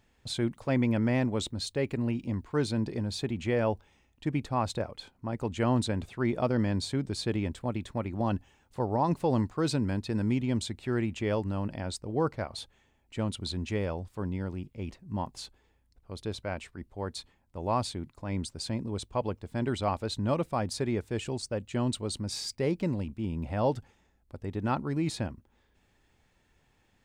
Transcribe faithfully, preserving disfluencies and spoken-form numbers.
A suit claiming a man was mistakenly imprisoned in a city jail to be tossed out. Michael Jones and three other men sued the city in twenty twenty-one for wrongful imprisonment in the medium-security jail known as the Workhouse. Jones was in jail for nearly eight months. The Post-Dispatch reports the lawsuit claims the Saint Louis Public Defender's Office notified city officials that Jones was mistakenly being held, but they did not release him.